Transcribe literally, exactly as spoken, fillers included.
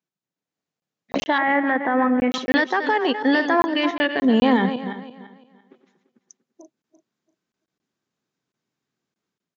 शायद लता मंगेशकर, लता का नहीं, लता मंगेशकर का नहीं है।